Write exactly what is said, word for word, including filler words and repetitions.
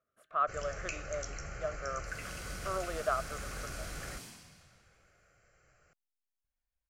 It's popular in younger, early adopters of Christmas.